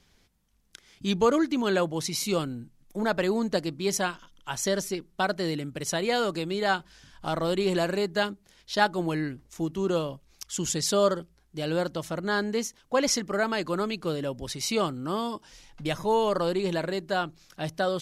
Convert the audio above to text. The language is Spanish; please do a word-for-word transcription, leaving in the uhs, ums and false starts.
Y por último, en la oposición, una pregunta que empieza a hacerse parte del empresariado que mira a Rodríguez Larreta ya como el futuro sucesor de Alberto Fernández. ¿Cuál es el programa económico de la oposición, no? Viajó Rodríguez Larreta a Estados